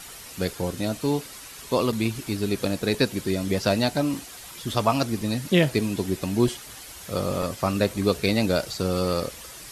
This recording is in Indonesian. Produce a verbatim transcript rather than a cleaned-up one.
backcourtnya tuh kok lebih easily penetrated gitu, yang biasanya kan susah banget gitu nih yeah. tim untuk ditembus. uh, Van Dijk juga kayaknya nggak se